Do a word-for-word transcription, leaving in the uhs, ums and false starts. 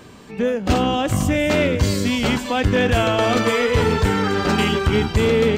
हासे सी पदरावे Nilgiri